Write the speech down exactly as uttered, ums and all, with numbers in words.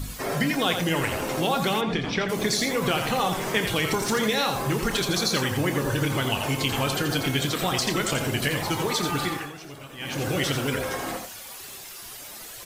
Be like Mary. Log on to Chumba Casino dot com and play for free now. No purchase necessary. Void where prohibited by law. eighteen plus terms and conditions apply. See website for details. The voice of the preceding commercial was not the actual voice of the winner.